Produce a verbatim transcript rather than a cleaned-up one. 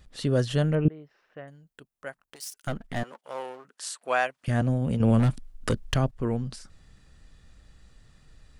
She was generally sent to practice on an old square piano in one of the top rooms.